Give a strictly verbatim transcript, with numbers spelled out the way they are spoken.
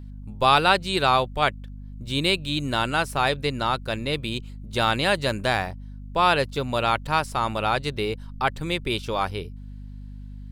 बालाजी राव भट, जि'नें गी नानासाहेब दे नांऽ कन्नै बी जानेआ जंदा ऐ, भारत च मराठा सामराज दे अठमें पेशवा हे।